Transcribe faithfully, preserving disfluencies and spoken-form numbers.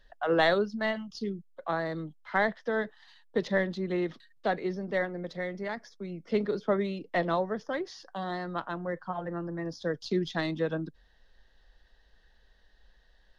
allows men to um, park their paternity leave that isn't there in the Maternity Act. We think it was probably an oversight, um, and we're calling on the Minister to change it. And